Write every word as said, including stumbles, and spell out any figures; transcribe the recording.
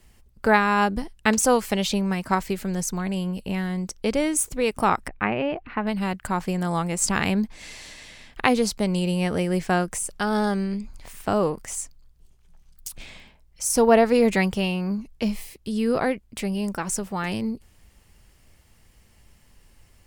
grab, I'm still finishing my coffee from this morning, and it is three o'clock. I haven't had coffee in the longest time. I just been needing it lately, folks. Um, folks. So whatever you're drinking, if you are drinking a glass of wine,